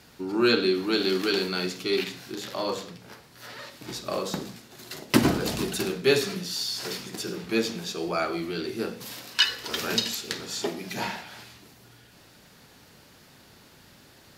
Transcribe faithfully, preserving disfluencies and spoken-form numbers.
Really, really, really nice case. This is awesome. It's awesome. Let's get to the business. Let's get to the business of why we really here. All right, so let's see what we got.